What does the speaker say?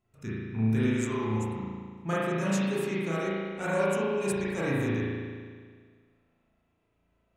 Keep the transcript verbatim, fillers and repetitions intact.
un televizorul nostru. Mai credeam și că fiecare are alți oculeți pe care îi vede.